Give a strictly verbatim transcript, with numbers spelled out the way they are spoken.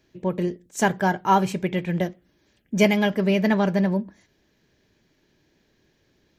റിപ്പോർട്ടിൽ സർക്കാർ ആവശ്യപ്പെട്ടിട്ടുണ്ട്. ജനങ്ങൾക്ക് വേതന വർധനവും